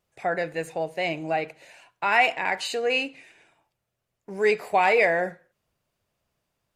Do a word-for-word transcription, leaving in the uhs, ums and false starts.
part of this whole thing. Like, I actually require